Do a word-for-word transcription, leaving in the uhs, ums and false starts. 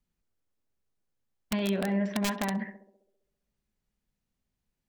ايوه ايوه سمعت عنها.